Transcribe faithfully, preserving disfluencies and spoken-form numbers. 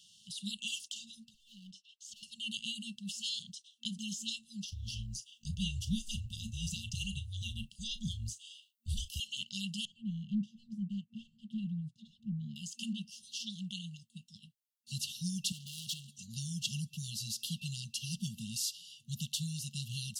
What if given point, seventy to eighty percent of these cyber intrusions are being driven by these identity-related problems? Looking at identity in terms of that indicator of compromise can be crucial in getting there quickly. It's hard to imagine large enterprises keeping on top of this with the tools that they've had